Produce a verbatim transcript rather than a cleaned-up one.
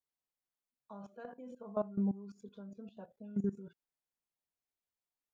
"Ostatnie słowa wymówił syczącym szeptem i ze złośliwością."